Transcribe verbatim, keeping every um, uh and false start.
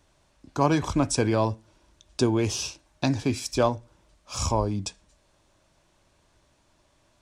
goruwchnaturiol, dywyll, enghreifftiol, choed.